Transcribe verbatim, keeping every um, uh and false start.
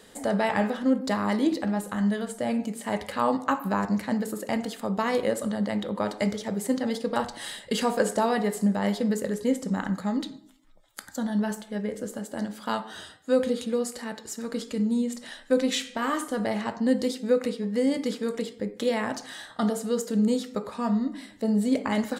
dabei einfach nur da liegt, an was anderes denkt, die Zeit kaum abwarten kann, bis es endlich vorbei ist und dann denkt, oh Gott, endlich habe ich es hinter mich gebracht. Ich hoffe, es dauert jetzt ein Weilchen, bis er das nächste Mal ankommt. Sondern was du ja willst, ist, dass deine Frau wirklich Lust hat, es wirklich genießt, wirklich Spaß dabei hat, ne, dich wirklich will, dich wirklich begehrt. Und das wirst du nicht bekommen, wenn sie einfach